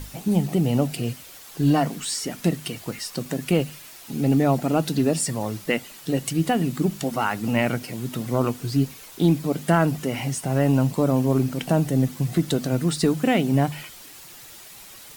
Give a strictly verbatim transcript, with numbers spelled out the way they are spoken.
è niente meno che la Russia. Perché questo? Perché, ve ne abbiamo parlato diverse volte, le attività del gruppo Wagner, che ha avuto un ruolo così importante e sta avendo ancora un ruolo importante nel conflitto tra Russia e Ucraina,